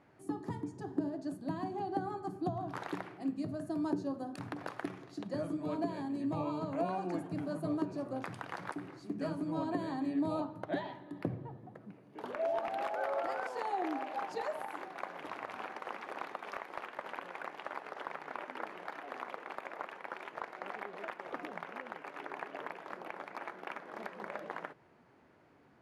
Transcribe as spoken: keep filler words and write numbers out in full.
So kind to her, just lie her on the floor and give her so much of the. She doesn't want any more. Oh, just give her so much of the. She doesn't want any more. Dankeschön. Tschüss.